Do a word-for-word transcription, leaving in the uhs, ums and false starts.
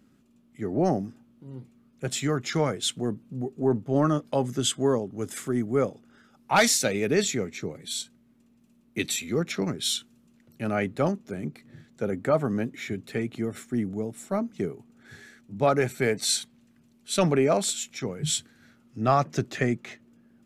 your womb. Mm. That's your choice. We're, we're born of this world with free will. I say it is your choice. It's your choice. And I don't think that a government should take your free will from you. But if it's somebody else's choice not to take